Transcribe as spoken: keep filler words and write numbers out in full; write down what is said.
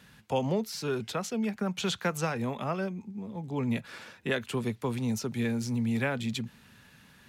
pomóc. Czasem jak nam przeszkadzają, ale ogólnie jak człowiek powinien sobie z nimi radzić.